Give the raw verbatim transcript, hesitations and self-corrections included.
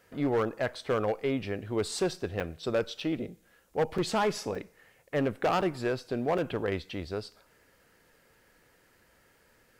You were an external agent who assisted him, so that's cheating. Well, precisely. And if God exists and wanted to raise Jesus,